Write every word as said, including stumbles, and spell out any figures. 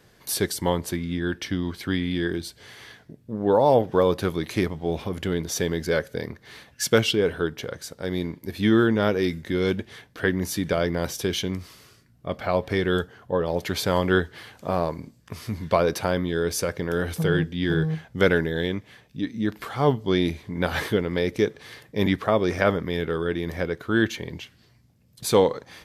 six months, a year, two, three years, we're all relatively capable of doing the same exact thing, especially at herd checks. I mean, if you're not a good pregnancy diagnostician, a palpator, or an ultrasounder, um, by the time you're a second or a third mm-hmm. year veterinarian, you, you're probably not going to make it, and you probably haven't made it already and had a career change. So